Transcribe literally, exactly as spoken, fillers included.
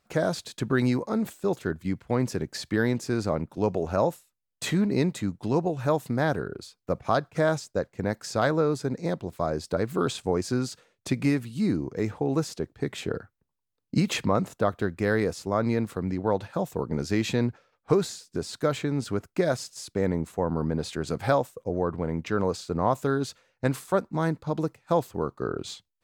podcast to bring you unfiltered viewpoints and experiences on global health, tune into Global Health Matters, the podcast that connects silos and amplifies diverse voices to give you a holistic picture. Each month, Doctor Gary Aslanyan from the World Health Organization hosts discussions with guests spanning former ministers of health, award-winning journalists and authors, and frontline public health workers.